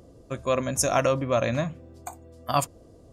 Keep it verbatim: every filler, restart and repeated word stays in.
Requirements Adobe പറയുന്നത്.